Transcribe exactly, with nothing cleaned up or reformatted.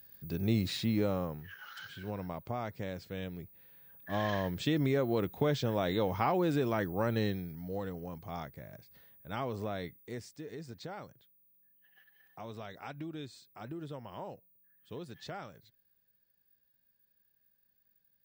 Denise, she um she's one of my podcast family. Um, she hit me up with a question like, yo, how is it like running more than one podcast? And I was like, it's still, it's a challenge. I was like, I do this, I do this on my own. So it's a challenge.